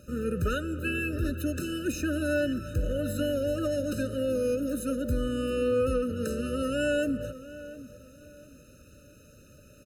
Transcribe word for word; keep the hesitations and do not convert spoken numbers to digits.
هر بنده تو باشم آزاد آزادم